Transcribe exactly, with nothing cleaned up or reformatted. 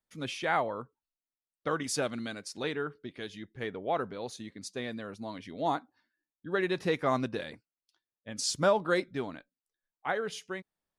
from the shower thirty-seven minutes later because you pay the water bill so you can stay in there as long as you want. You're ready to take on the day and smell great doing it. Irish Spring